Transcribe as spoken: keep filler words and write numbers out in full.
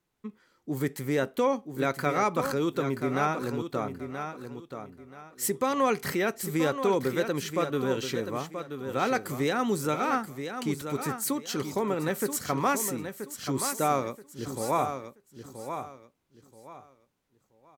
ובתביעתו להכרה באחריות המדינה למותן. סיפרנו על דחיית תביעתו בבית המשפט בבאר שבע, ועל הקביעה המוזרה כי התפוצצות של חומר נפץ חמאסי שהוסתר לכאורה.